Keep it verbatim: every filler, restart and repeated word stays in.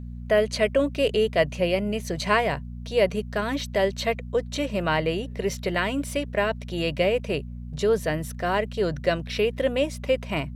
तलछटों के एक अध्ययन ने सुझाया कि अधिकांश तलछट उच्च हिमालयी क्रिस्टलाइन से प्राप्त किए गए थे जो ज़ंस्कार के उद्गम क्षेत्र में स्थित हैं।